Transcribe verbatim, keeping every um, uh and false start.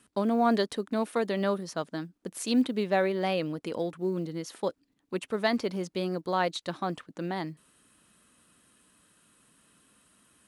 Onawandah took no further notice of them, but seemed to be very lame with the old wound in his foot, which prevented his being obliged to hunt with the men.